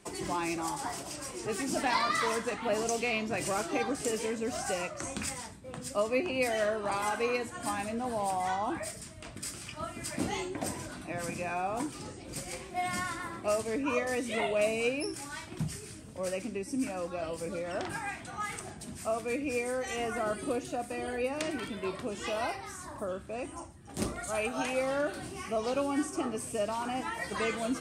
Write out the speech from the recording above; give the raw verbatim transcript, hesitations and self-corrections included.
flying off. This is the balance boards. They play little games like rock, paper, scissors, or sticks. Over here, Robbie is climbing the wall. There we go. Over here is the wave. Or they can do some yoga over here. Over here is our push-up area. You can do push-ups. Perfect. Right here, the little ones tend to sit on it. The big ones